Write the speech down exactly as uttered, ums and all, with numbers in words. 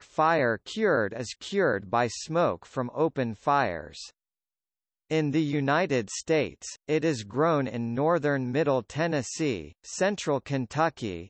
fire cured is cured by smoke from open fires. In the United States, it is grown in northern Middle Tennessee, central Kentucky,